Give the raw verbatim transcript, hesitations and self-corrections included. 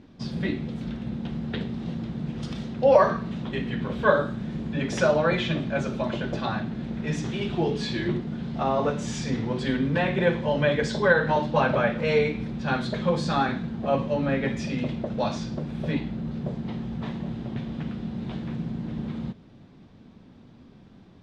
feet. Or, if you prefer, the acceleration as a function of time is equal to, uh, let's see, we'll do negative omega squared multiplied by a times cosine of omega t plus phi.